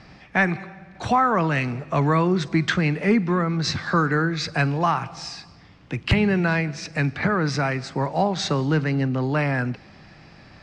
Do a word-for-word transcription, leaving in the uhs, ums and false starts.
And quarreling arose between Abram's herders and Lot's. The Canaanites and Perizzites were also living in the land.